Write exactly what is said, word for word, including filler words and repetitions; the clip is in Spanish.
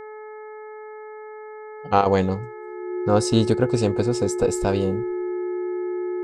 Ah, bueno. No, sí, yo creo que cien pesos está, está bien.